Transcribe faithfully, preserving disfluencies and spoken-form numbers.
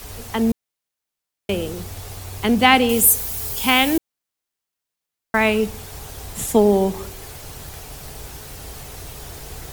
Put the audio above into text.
another thing, and that is, can pray for